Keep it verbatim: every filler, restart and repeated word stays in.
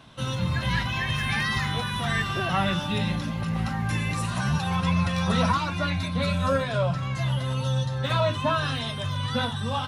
We hop like a kangaroo. Now it's time to fly.